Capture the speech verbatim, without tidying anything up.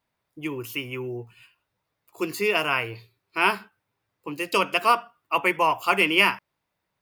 อยู่ ซี ยู คุณชื่ออะไร ฮะ ผมจะจดแล้วก็เอาไปบอกเขาเดี๋ยวเนี้ย